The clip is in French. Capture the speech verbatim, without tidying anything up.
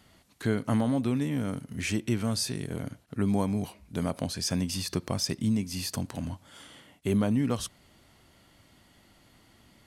qu'à un moment donné, euh, j'ai évincé euh, le mot amour de ma pensée. Ça n'existe pas, c'est inexistant pour moi. Et Manu, lorsque